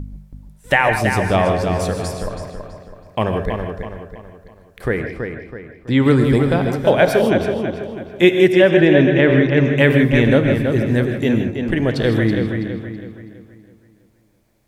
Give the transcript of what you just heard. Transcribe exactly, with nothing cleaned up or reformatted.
thousands of dollars on the surface of the product on a repair. Crazy. Do you really think that? Oh, absolutely. It, it's evident in every in every B M W, in, in, in pretty much every